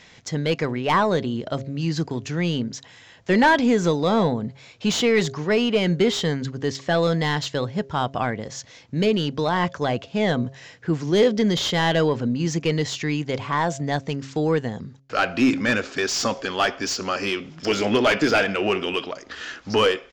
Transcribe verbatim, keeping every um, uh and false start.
to make a reality of musical dreams. They're not his alone. He shares great ambitions with his fellow Nashville hip-hop artists, many black like him, who've lived in the shadow of a music industry that has nothing for them. I did manifest something like this in my head. It was going to look like this. I didn't know what it was going to look like. But